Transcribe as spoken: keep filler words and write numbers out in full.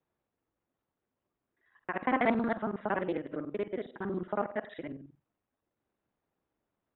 A cada any una fanfarra de trompetes amb un fort accent.